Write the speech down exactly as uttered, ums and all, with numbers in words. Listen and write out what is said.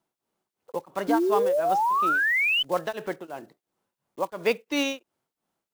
ఒక ప్రజాస్వామ్య వ్యవస్థకి గొడ్డలి పెట్టు లాంటిది. ఒక వ్యక్తి